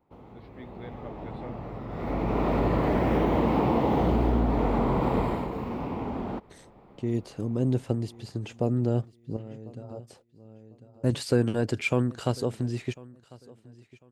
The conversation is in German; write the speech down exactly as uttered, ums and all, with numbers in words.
das Spiel gesehen habe gestern. Geht. Am Ende fand ich es ein bisschen spannender, weil da hat Manchester United schon krass offensiv gespielt.